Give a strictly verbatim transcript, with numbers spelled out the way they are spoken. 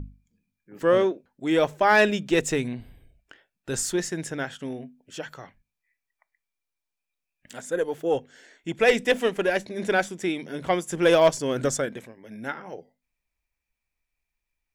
Bro, we are finally getting the Swiss international Xhaka. I said it before. He plays different for the international team and comes to play Arsenal and does something different. But now,